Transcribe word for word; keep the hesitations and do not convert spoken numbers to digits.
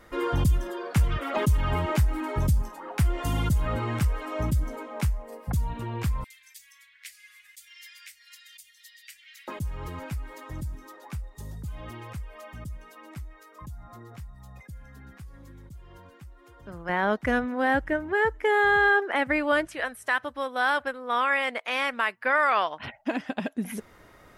Welcome, welcome, welcome, everyone, to Unstoppable Love with Lauren and my girl,